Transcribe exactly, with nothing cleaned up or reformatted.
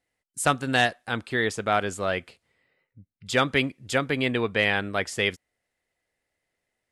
something that I'm curious about is like jumping jumping into a band like Saves